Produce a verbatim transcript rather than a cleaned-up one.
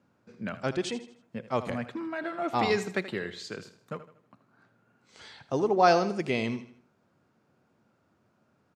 No. Oh, did she? Yep. Okay. I'm like, hmm, I don't know if oh. he is the pick here. She says, nope. A little while into the game,